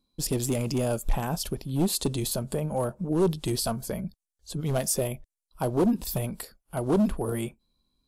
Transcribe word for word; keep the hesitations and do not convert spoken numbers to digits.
This gives the idea of past with used to do something or would do something. So you might say, I wouldn't think, I wouldn't worry,